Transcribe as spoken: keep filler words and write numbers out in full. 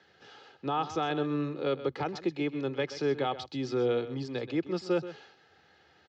Nach seinem äh, bekannt gegebenen Wechsel gab es diese miesen Ergebnisse.